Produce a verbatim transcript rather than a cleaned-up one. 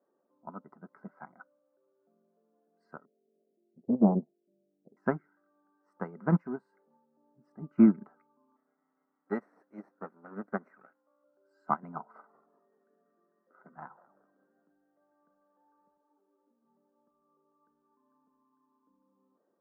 on a bit of a cliffhanger. So, until then, stay safe, stay adventurous, and stay tuned. This is the Lone Adventurer, signing off for now.